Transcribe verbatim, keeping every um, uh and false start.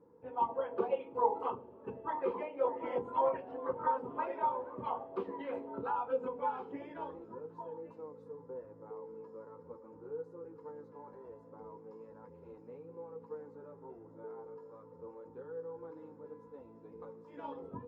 In my breath for April, uh, break again your hands, know that you can press Play-Doh, uh, yeah, live as a volcano. Looks and they talk so bad about me, but I fuck them good, so they friends gon' ask about me, and I can't name all the friends that I've rolled. I done fucked throwing dirt on my name, but them things they never stop.